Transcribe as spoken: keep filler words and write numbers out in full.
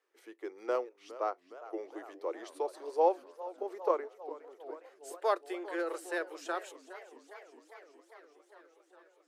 Benfica não está com o Rui Vitória. Isto só se resolve com vitórias. Sporting recebe os Chaves.